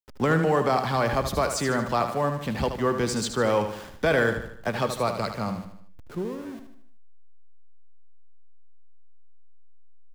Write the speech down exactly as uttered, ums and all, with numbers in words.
Learn more about how a HubSpot C R M platform can help your business grow better at HubSpot dot com. Cool.